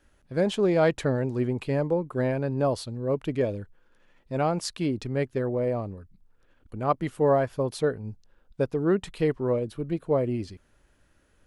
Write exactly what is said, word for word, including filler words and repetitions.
Eventually I turned, leaving Campbell, Gran, and Nelson roped together and on ski to make their way onward, but not before I felt certain that the route to Cape Royds would be quite easy.